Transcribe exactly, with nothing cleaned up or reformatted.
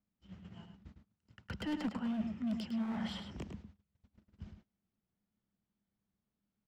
Кто такой Микки Маус?